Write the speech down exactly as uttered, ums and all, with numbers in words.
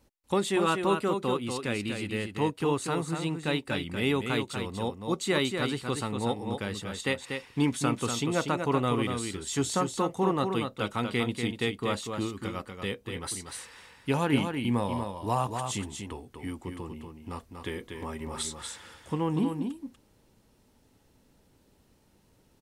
今週は東京都医師会理事で東京産婦人科医会名誉会長の落合和彦さんをお迎えしまして、妊婦さんと新型コロナウイルス、出産とコロナといった関係について詳しく伺っております。やはり今はワクチンということになってまいります。この妊